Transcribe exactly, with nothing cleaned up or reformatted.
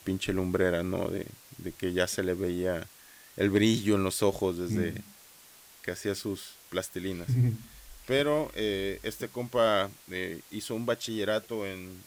pinche lumbrera, ¿no? De, de que ya se le veía el brillo en los ojos desde mm. que hacía sus plastilinas. Pero eh, este compa eh, hizo un bachillerato en,